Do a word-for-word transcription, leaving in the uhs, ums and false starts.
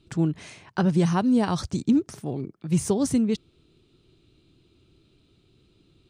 tun. Aber wir haben ja auch die Impfung. Wieso sind wir